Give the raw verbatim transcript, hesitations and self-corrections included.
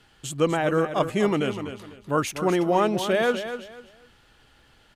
the matter of humanism. Verse twenty-one says,